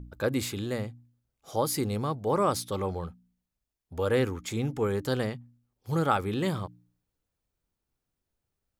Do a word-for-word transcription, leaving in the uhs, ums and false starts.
म्हाका दिशिल्लें हो सिनेमा बरो आसतलो म्हूण. बरे रुचीन पळयतलें म्हूण राविल्लें हांव.